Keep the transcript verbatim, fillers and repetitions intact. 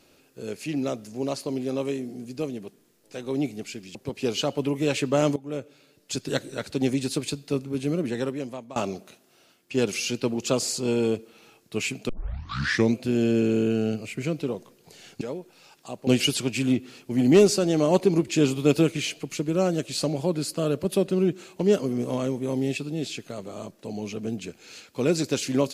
film na dwunastomilionowej widowni, bo tego nikt nie przewidział. Po pierwsze, a po drugie ja się bałem w ogóle, czy to, jak, jak to nie wyjdzie, co to będziemy robić. Jak ja robiłem Wabank pierwszy, to był czas, to, to osiemdziesiąty rok. A po, no i wszyscy chodzili, mówili, mięsa nie ma, o tym róbcie, że tutaj to jakieś poprzebieranie, jakieś samochody stare, po co o tym robić? O, mię- o, o, o mięsie to nie jest ciekawe, a to może będzie. Koledzy też filmowcy